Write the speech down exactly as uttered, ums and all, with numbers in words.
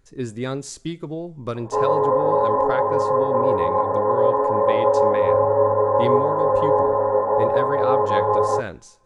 is the unspeakable but intelligible and practicable meaning of the world conveyed to man, the immortal pupil in every object of sense.